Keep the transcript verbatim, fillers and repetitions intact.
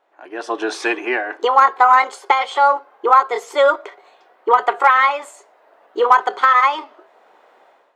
I guess I'll just sit here. You want the lunch special? You want the soup? You want the fries? You want the pie?